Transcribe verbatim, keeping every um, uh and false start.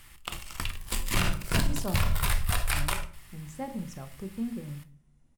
himself, and set himself to thinking.